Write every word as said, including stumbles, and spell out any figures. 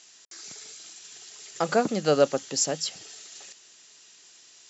а как мне тогда подписать?